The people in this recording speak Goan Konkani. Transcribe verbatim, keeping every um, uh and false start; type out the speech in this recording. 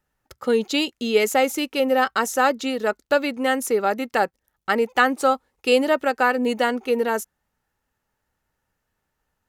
खंयचींय ईएसआयसी केंद्रां आसा जीं रक्तविज्ञान सेवा दितात आनी तांचो केंद्र प्रकार निदान केंद्र आसा?